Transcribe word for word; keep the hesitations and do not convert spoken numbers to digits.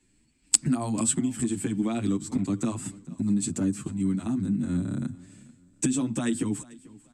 Nou, als ik me niet vergis, in februari loopt het contract af. En dan is het tijd voor een nieuwe naam. En uh, het is al een tijdje over